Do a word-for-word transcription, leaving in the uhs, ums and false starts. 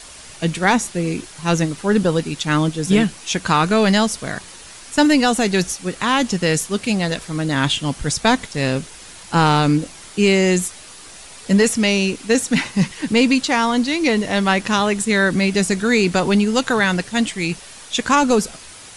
address the housing affordability challenges yeah. in Chicago and elsewhere. Something else I just would add to this, looking at it from a national perspective, um, is, and this may this may, may be challenging, and, and my colleagues here may disagree, but when you look around the country, Chicago's